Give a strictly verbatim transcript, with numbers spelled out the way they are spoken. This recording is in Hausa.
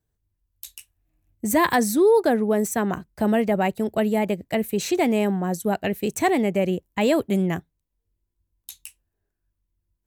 Za a zuga ruwan sama kamar da bakin ƙwarya daga ƙarfe shida na yamma zuwa ƙarfe tara na dare a yau ɗin nan.